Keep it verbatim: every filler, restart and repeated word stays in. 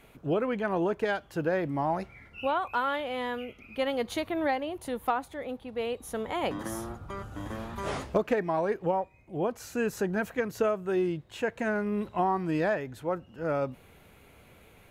What are we going to look at today, Molly? Well, I am getting a chicken ready to foster incubate some eggs. Okay, Molly. Well, what's the significance of the chicken on the eggs? What? Uh...